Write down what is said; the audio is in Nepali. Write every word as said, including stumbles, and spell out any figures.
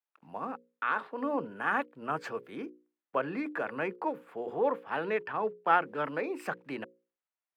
म आफ्नो नाक नछोपी पल्लीकर्नैको फोहोर फाल्ने ठाउँ पार गर्नै सक्दिनँ।